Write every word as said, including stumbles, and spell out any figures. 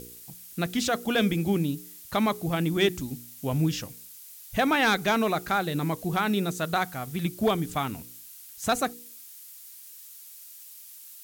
na kisha kule mbinguni kama kuhani wetu wa mwisho. Hema ya Agano la Kale na makuhani na sadaka vilikuwa mifano. Sasa